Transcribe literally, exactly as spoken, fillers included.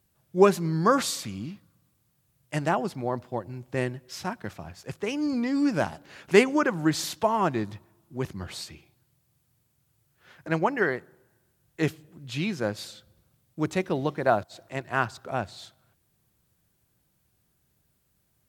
was mercy, and that was more important than sacrifice. If they knew that, they would have responded with mercy. And I wonder if Jesus would take a look at us and ask us,